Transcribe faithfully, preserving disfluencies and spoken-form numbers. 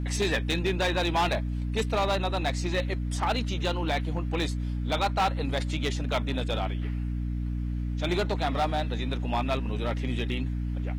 नैक्सिस है, तीन दिन का इसका रिमांड है। किस तरह का इन्हों का नैक्सिस है, सारी चीजों को लैके हुण पुलिस लगातार इन्वेस्टिगेशन करती नजर आ रही है। चंडीगढ़ तो कैमरामैन रजिंदर कुमार नाल मनोज राठी न्यूज़ अठारह पंजाब।